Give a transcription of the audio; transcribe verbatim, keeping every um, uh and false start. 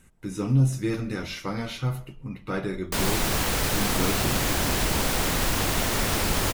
Besonders während der Schwangerschaft und bei der Geburt sind solche